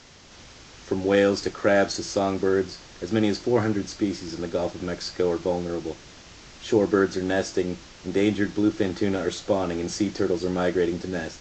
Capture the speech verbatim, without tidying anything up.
From whales to crabs to songbirds, as many as four hundred species in the Gulf of Mexico are vulnerable. Shorebirds are nesting, endangered bluefin tuna are spawning, and sea turtles are migrating to nest.